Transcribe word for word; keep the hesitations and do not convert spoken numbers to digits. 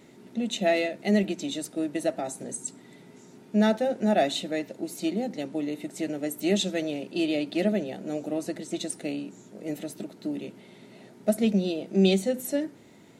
включая энергетическую безопасность. НАТО наращивает усилия для более эффективного сдерживания и реагирования на угрозы критической инфраструктуре. В последние месяцы